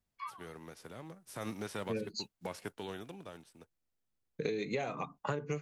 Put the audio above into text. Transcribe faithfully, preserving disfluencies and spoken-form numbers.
Bilmiyorum mesela ama sen mesela basketbol, Evet. basketbol oynadın mı daha öncesinde? Ee, ya hani prof-